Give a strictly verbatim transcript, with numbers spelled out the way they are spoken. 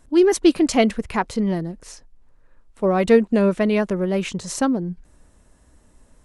We must be content with Captain Lennox, for I don't know of any other relation to summon.